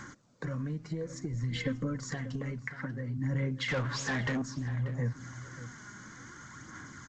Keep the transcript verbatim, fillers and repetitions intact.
Prometheus is a shepherd satellite for the inner edge of Saturn's net F.